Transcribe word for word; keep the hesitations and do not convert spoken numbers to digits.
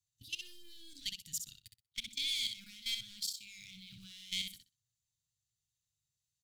You like this book. I did. I read it last year, and it was